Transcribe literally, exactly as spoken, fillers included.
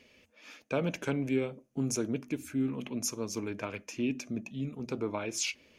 Damit können wir unser Mitgefühl und unsere Solidarität mit ihnen unter Beweis stellen.